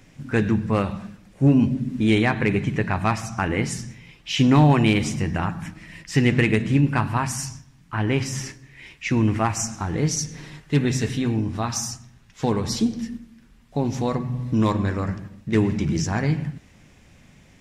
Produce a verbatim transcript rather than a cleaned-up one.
că după cum e ea pregătită ca vas ales, și nouă ne este dat să ne pregătim ca vas ales. Și un vas ales trebuie să fie un vas folosit conform normelor de utilizare